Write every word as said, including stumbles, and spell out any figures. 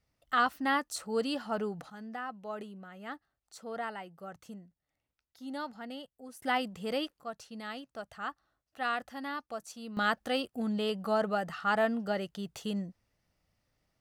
आफ्ना छोरीहरूभन्दा बढी माया छोरालाई गर्थिन् किनभने उसलाई धेरै कठिनाइ तथा प्रार्थनापछि मात्रै उनले गर्भधारण गरेकी थिइन्।